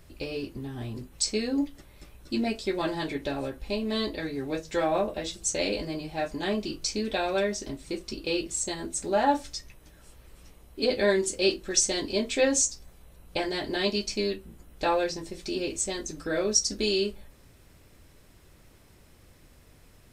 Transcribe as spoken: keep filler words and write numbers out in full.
eight nine two. You make your one hundred dollar payment, or your withdrawal, I should say, and then you have ninety-two dollars and fifty-eight cents left. It earns eight percent interest, and that ninety-two dollars and fifty-eight cents grows to be